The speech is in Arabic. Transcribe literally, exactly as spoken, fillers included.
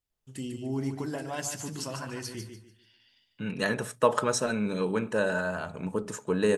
بوري، كل انواع السي فود بصراحه دايس فيه. مم، يعني انت في الطبخ مثلا وانت ما كنت في كلية